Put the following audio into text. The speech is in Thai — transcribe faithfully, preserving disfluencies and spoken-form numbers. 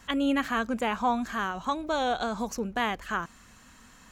อันนี้นะคะกุญแจห้องค่ะห้องเบอร์เอ่อหกศูนย์แปดค่ะ